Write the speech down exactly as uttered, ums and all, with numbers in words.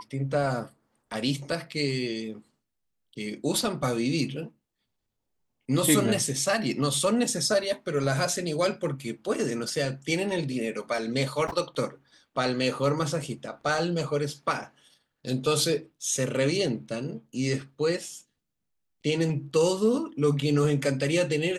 distintas aristas que, que usan para vivir, no Sí, son claro. necesarias, no son necesarias, pero las hacen igual porque pueden, o sea, tienen el dinero para el mejor doctor, para el mejor masajista, para el mejor spa. Entonces se revientan y después tienen todo lo que nos encantaría tener